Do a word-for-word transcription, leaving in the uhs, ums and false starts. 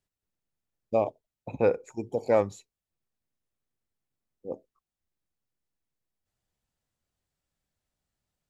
لا. ستة خمسة.